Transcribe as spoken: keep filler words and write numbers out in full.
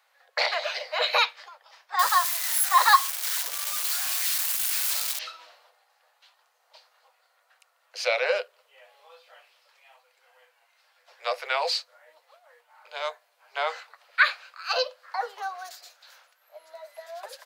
Is that it? Yeah, well, let's try to do something else. Nothing else? No? No? I, I don't know what's